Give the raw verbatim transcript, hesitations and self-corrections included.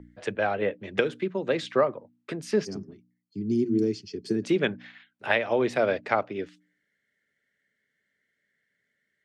That's about it, man. Those people, they struggle consistently. Yeah. You need relationships. And it's even, I always have a copy of